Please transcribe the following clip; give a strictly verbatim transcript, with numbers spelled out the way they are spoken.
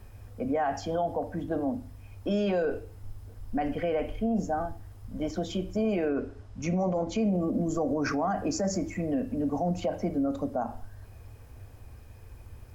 eh bien, attirer encore plus de monde. Et euh, malgré la crise, hein, des sociétés euh, du monde entier nous, nous ont rejoints, et ça, c'est une, une grande fierté de notre part.